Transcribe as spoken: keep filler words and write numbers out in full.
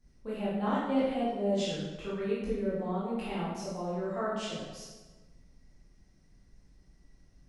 We have not yet had leisure to read through your long accounts of all your hardships.